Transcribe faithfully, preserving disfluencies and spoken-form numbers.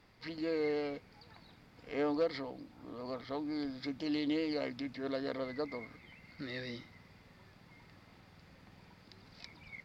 Fille est un garçon, un garçon qui c'était l'aîné, il a été tué à la guerre de quatorze. Mais oui.